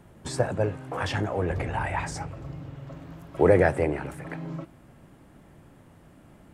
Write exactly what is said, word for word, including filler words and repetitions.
المستقبل عشان اقول لك اللي هيحصل. وراجع تاني على فكره.